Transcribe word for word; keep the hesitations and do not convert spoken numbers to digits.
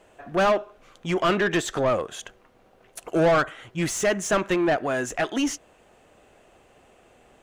well, you underdisclosed, or you said something that was at least